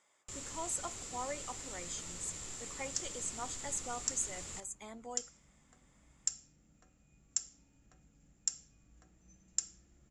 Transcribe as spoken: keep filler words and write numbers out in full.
Because of quarry operations, the crater is not as well preserved as Amboy.